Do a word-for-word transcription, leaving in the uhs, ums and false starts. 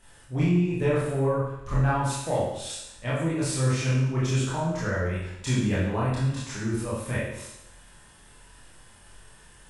We, therefore, pronounce false every assertion which is contrary to the enlightened truth of faith.